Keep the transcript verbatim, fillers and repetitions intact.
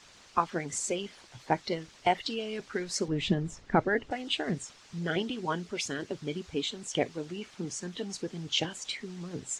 offering safe, effective, F D A-approved solutions covered by insurance. ninety-one percent of M I D I patients get relief from symptoms within just two months.